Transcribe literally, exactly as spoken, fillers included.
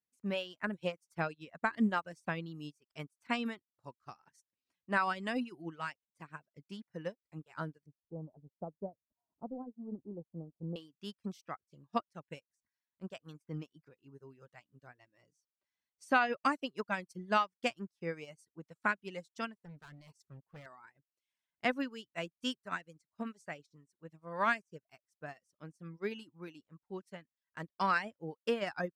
It's me, and I'm here to tell you about another Sony Music Entertainment podcast. Now, I know you all like to have a deeper look and get under the skin of a subject. Otherwise, you wouldn't be listening to me deconstructing hot topics and getting into the nitty-gritty with all your dating dilemmas. So I think you're going to love Getting Curious with the fabulous Jonathan Van Ness from Queer Eye. Every week, they deep dive into conversations with a variety of experts on some really, really important and eye or ear-opening